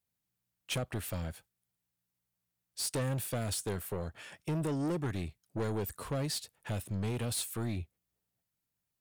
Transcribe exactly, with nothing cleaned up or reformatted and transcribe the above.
Chapter five. Stand fast, therefore, in the liberty wherewith Christ hath made us free,